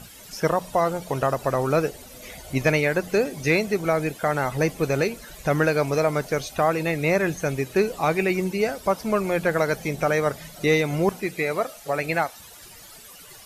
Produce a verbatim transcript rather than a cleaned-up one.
சிறப்பாக கொண்டாடப்பட உள்ளது. இதனையடுத்து ஜெயந்தி விழாவிற்கான அழைப்புதலை தமிழக முதலமைச்சர் ஸ்டாலினை நேரில் சந்தித்து அகில இந்திய பசுமை முன்னேற்ற கழகத்தின் தலைவர் ஏ எம் மூர்த்தி தேவர் வழங்கினார்.